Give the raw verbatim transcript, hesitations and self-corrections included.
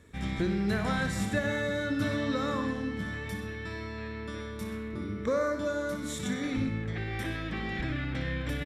And now I stand alone on Bergland Street.